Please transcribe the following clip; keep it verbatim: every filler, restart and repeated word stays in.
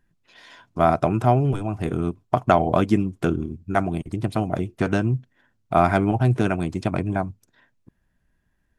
Và Tổng thống Nguyễn Văn Thiệu bắt đầu ở dinh từ năm một nghìn chín trăm sáu mươi bảy cho đến uh, hai mươi mốt tháng tư năm một nghìn chín trăm bảy mươi lăm.